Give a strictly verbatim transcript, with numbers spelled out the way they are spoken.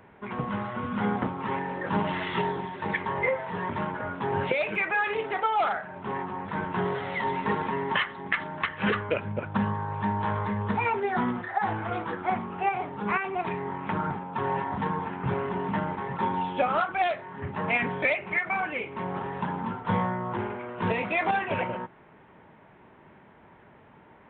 Shake your booty some more. Stop it and shake your booty. Shake your booty.